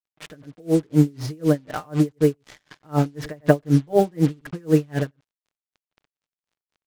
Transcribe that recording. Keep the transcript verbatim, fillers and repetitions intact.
unfold in New Zealand. Uh, obviously, um, this guy felt emboldened. He clearly had a